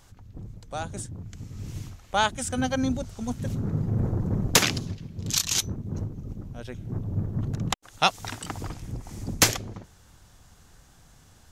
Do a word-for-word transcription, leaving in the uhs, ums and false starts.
Pakis. Pakis ka na kanibot. Kumutin. Asik. Hap.